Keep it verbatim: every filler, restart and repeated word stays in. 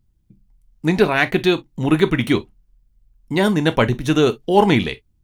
നിന്റെ റാക്കറ്റ് മുറുകെ പിടിക്കൂ. ഞാൻ നിന്നെ പഠിപ്പിച്ചത് ഓർമ്മയില്ലേ?